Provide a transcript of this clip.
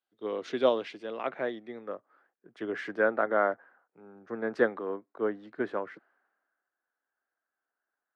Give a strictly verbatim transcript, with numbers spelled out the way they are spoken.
这个睡觉的时间拉开一定的这个时间，大概嗯中间间隔个一个小时。